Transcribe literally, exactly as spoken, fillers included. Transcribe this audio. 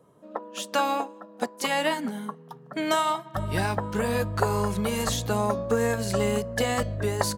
Что потеряно, но я прыгал вниз, чтобы взлететь без